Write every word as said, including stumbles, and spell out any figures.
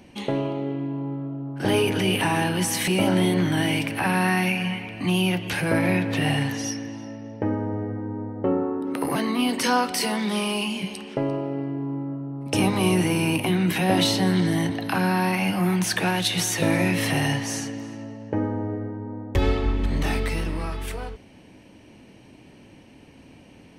Lately I was feeling like I need a purpose, but when you talk to me, give me the impression that I won't scratch your surface.